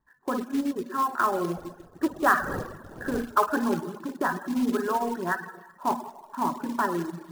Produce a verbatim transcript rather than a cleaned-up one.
คนที่ชอบเอาทุกอย่างคือเอาขนมทุกอย่างที่มีบนโลกเนี้ยหอบหอบขึ้นไป